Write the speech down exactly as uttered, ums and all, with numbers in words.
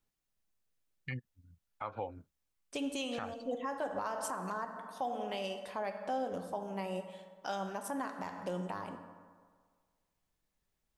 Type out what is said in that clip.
อืมครับผมจริงครับๆคือถ้าเกิดว่าสามารถคงในคาแรคเตอร์หรือคงในเอ่อลักษณะแบบเดิมได้